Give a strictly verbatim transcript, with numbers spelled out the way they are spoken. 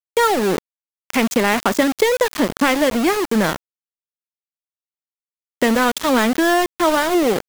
跳舞，看起来好像真的很快乐的样子呢。等到唱完歌、跳完舞，